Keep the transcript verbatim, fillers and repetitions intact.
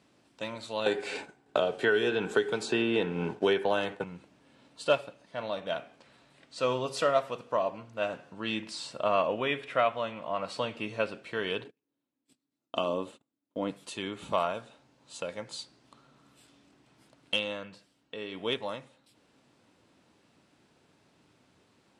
Things like uh, period and frequency and wavelength and stuff kind of like that. So let's start off with a problem that reads uh, a wave traveling on a slinky has a period of zero point two five seconds and a wavelength